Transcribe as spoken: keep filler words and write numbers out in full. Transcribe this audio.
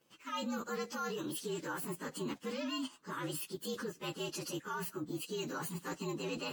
Hajdno oratorium iz hiljadu osamsto prve, Klavirski ciklus Petrijeća Čajkovskog iz hiljadu osamsto devedeset